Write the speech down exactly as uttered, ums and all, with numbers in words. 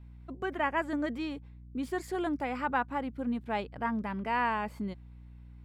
जोबोद रागा जोङो दि बिसोर सोलोंथाय हाबाफारिफोरनिफ्राय रां दानगासिनो!